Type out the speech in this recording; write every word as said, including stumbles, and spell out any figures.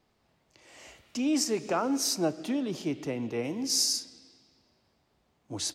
Diese ganz natürliche Tendenz muss